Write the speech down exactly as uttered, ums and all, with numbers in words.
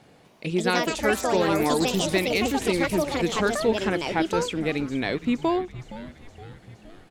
He's, he's not at the church school anymore, which has been interesting because the church school kind of kept us from getting to know people.